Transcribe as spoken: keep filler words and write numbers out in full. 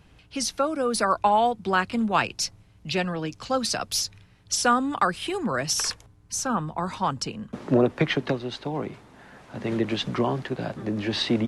His photos are all black and white, generally close-ups. Some are humorous, some are haunting. When a picture tells a story, I think they're just drawn to that. They just see the